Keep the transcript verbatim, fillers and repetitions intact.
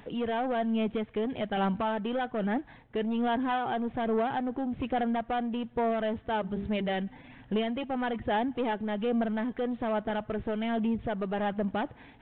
Irawan ngeceskeun eta lampah dilakonan keur nyinglar hal anu sarua anu kungsi karendapan di Polrestabes Medan. Lianti pemeriksaan pihak nage merenahkeun sawatara personel di sababaraha tempat